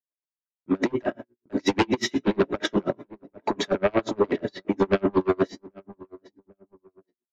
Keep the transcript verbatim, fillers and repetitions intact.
Medita, exhibir disciplina personal per conservar les ulleres i donar-me una vestida.